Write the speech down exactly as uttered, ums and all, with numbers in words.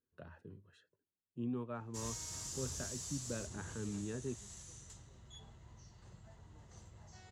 قهوه می باشد. این نوع قهوه ها با تأکید بر اهمیت